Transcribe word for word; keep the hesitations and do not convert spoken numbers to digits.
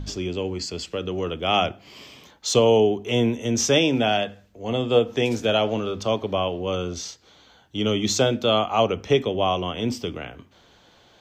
is always to spread the word of God. So in in saying that, one of the things that I wanted to talk about was, you know, you sent uh, out a pic a while on Instagram.